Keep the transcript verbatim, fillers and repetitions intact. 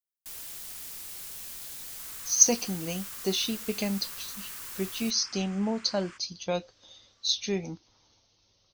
Secondly, the sheep began to produce the immortality drug Stroon.